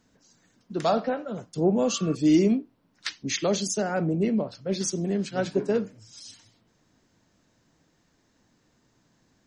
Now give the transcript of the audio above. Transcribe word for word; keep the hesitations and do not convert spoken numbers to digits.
מדובר כאן על התרומו שמביאים משלוש עשרה המינים או חמש עשרה מינים שרש כותב.